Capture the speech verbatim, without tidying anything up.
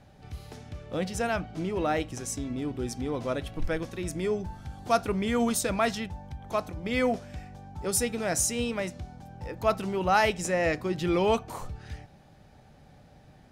Antes era mil likes, assim, mil, dois mil. Agora, tipo, eu pego três mil, quatro mil. Isso é mais de quatro mil. Eu sei que não é assim, mas quatro mil likes é coisa de louco.